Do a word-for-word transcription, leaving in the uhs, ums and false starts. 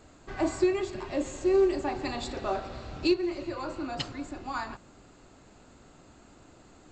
As soon as, as soon as I finished a book, even if it was the most recent one,